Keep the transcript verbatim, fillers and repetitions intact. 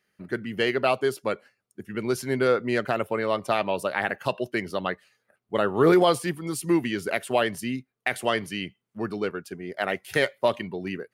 could be vague about this, but if you've been listening to me on Kind of Funny a long time, I was like, I had a couple things. I'm like, what I really want to see from this movie is X, Y, and Z. X, Y, and Z were delivered to me, and I can't fucking believe it.